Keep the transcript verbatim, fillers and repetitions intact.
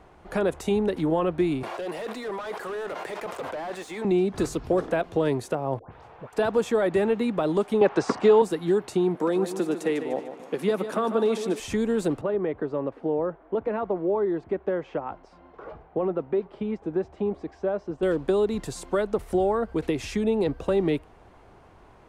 kind of team that you want to be. Then head to your My Career to pick up the badges you need to support that playing style. Establish your identity by looking at the skills that your team brings to the table. If you have a combination of shooters and playmakers on the floor, look at how the Warriors get their shots. One of the big keys to this team's success is their ability to spread the floor with a shooting and playmaking